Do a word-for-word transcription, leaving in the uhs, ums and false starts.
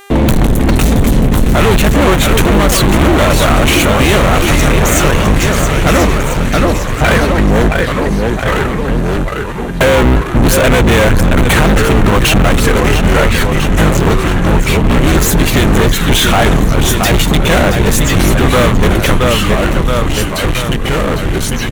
Hallo, ich habe heute Thomas Müller da, Steuerer, Hallo, hallo, hi, hallo, ähm, du bist einer der bekannteren deutschen Leichtathleten, also, wie würdest du dich denn selbst beschreiben? Als Techniker, als Ästhet oder Techniker, als Techniker,